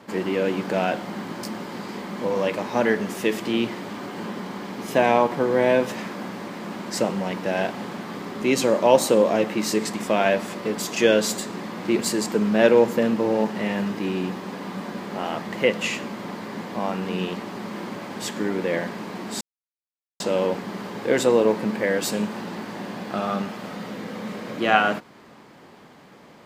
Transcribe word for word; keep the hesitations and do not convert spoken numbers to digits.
video, you got well, like one hundred fifty thou per rev, something like that. These are also I P sixty-five. It's just this is the metal thimble and the uh, pitch on the screw there. So there's a little comparison. Um, yeah.